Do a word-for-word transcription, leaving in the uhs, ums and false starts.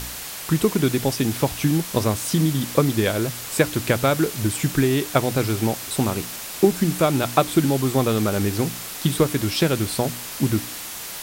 Plutôt que de dépenser une fortune dans un simili-homme idéal, certes capable de suppléer avantageusement son mari. Aucune femme n'a absolument besoin d'un homme à la maison, qu'il soit fait de chair et de sang ou de